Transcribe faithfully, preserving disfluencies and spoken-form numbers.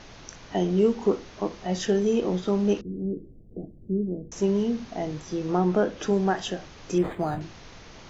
And you could actually also make it that he was singing and he mumbled too much, uh, this one.